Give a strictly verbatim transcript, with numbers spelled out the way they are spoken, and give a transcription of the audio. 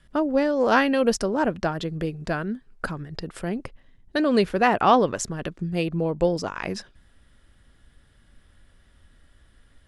"Oh, well, I noticed a lot of dodging being done," commented Frank, "and only for that all of us might have made more bullseyes."